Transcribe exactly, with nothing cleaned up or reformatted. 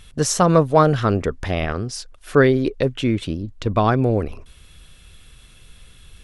the sum of one hundred pounds free of duty to buy mourning.